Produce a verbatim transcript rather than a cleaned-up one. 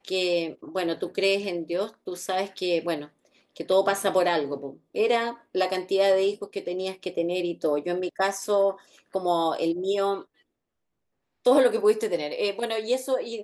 que, bueno, tú crees en Dios, tú sabes que, bueno, que todo pasa por algo, po. Era la cantidad de hijos que tenías que tener y todo. Yo en mi caso, como el mío, todo lo que pudiste tener. Eh, bueno, y eso, y